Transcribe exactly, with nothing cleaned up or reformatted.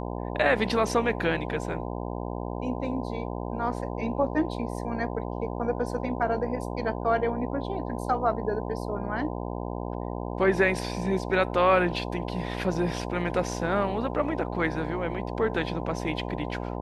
É, ventilação mecânica, sabe? Entendi. Nossa, é importantíssimo, né? Porque quando a pessoa tem parada respiratória, é o único jeito de salvar a vida da pessoa, não é? Pois é, insuficiência respiratória, a gente tem que fazer suplementação, usa pra muita coisa, viu? É muito importante no paciente crítico.